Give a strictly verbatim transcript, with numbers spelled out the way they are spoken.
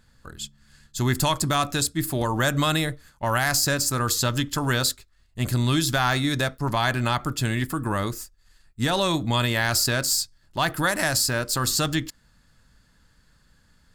So we've talked about this before. Red money are assets that are subject to risk and can lose value that provide an opportunity for growth. Yellow money assets, like red assets, are subject